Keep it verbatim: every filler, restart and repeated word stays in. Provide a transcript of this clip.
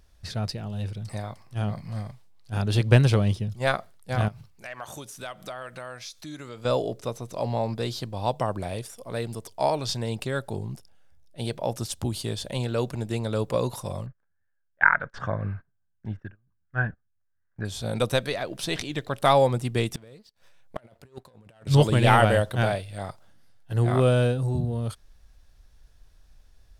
administratie aanleveren. Ja, ja. Ja, ja. ja, dus ik ben er zo eentje. Ja, ja. ja. Nee, maar goed, daar, daar, daar sturen we wel op dat het allemaal een beetje behapbaar blijft. Alleen omdat alles in één keer komt. En je hebt altijd spoedjes. En je lopende dingen lopen ook gewoon. Ja, dat is gewoon niet te doen. Nee. Dus uh, dat heb je op zich ieder kwartaal al met die B T W's. Maar in april komen daar dus nog al een jaarwerken bij. bij. Ja. En hoe... Ja. Uh, hoe uh,